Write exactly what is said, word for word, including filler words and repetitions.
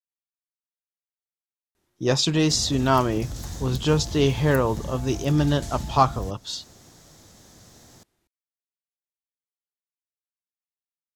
Yesterday's tsunami was just a herald of the imminent apocalypse.